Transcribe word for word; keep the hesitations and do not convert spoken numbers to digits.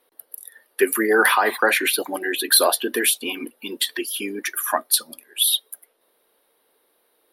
The rear high-pressure cylinders exhausted their steam into the huge front cylinders.